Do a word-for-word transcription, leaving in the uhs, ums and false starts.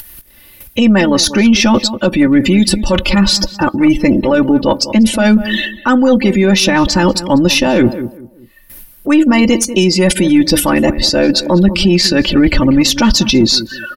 Email a screenshot of your review to podcast at rethink global dot info and we'll give you a shout out on the show. We've made it easier for you to find episodes on the key circular economy strategies,